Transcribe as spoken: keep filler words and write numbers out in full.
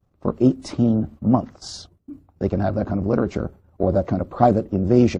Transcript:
for eighteen months. They can have that kind of literature or that kind of private invasion.